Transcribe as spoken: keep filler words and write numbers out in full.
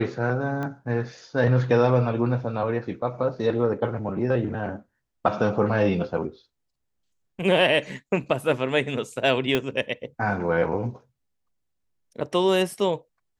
Guisada es, ahí nos quedaban algunas zanahorias y papas y algo de carne molida y una pasta en forma de dinosaurios. Un pasta en forma de dinosaurios. A huevo. A todo esto.